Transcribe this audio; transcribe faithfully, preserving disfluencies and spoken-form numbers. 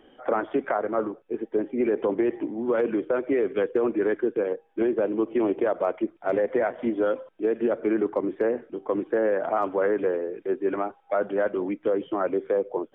tranché carrément l'eau. Et c'est ainsi qu'il est tombé. Vous voyez le sang qui est versé, on dirait que c'est deux animaux qui ont été abattus. Elle était à six heures. J'ai dû appeler le commissaire. Le commissaire a envoyé les, les éléments. Pas déjà de huit heures, ils sont allés faire constat.